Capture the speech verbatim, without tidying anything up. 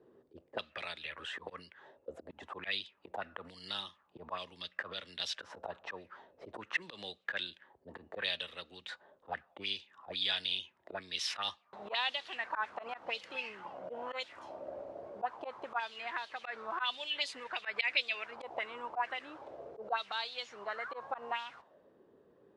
ይከበራል ያሉ ሲሆን በዝግጅቱ ላይ የታደሙና የበዓሉ መከበር እንዳስደሰታቸው ሴቶችን በመወከል ንግግር ያደረጉት አዴ አያኔ ለሜሳ ያደ ከነካተኛ ከይቲን ድሬት በከት ባምኔ ሀከባኙ ሀሙልስ ኑ ከበጃከኛ ወርጀተኒ ኑ ካተኒ ዱጋ ባየ ሲንገለቴ ፈና